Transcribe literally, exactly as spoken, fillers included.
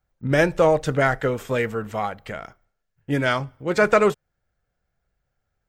menthol tobacco flavored vodka, you know, which I thought it was